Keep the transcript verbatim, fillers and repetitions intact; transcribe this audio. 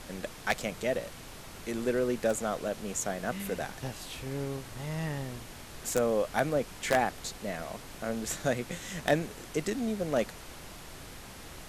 and I can't get it. It literally does not let me sign up for that. That's true, man. So I'm like trapped now. I'm just like, and it didn't even like,